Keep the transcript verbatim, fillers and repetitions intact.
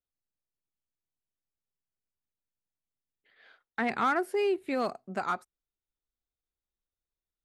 I honestly feel the opposite.